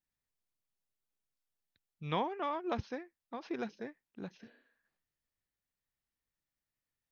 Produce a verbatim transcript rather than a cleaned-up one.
No, no, la sé. No, sí la sé, la sé.